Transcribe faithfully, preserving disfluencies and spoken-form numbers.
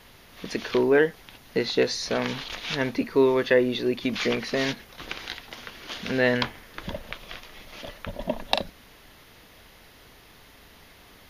It's a cooler. It's just some empty cooler which I usually keep drinks in. And then